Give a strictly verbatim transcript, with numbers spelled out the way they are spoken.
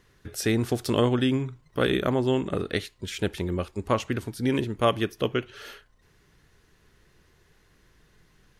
zehn, fünfzehn Euro liegen bei Amazon. Also echt ein Schnäppchen gemacht. Ein paar Spiele funktionieren nicht, ein paar habe ich jetzt doppelt.